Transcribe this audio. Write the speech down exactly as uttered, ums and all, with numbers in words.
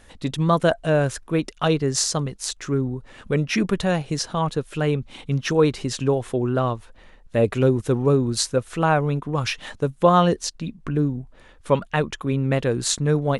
did Mother Earth great Ida's summit strew, when Jupiter, his heart of flame, enjoyed his lawful love. There glow the rose, the flowering rush, the violet's deep blue. From out green meadows snow-white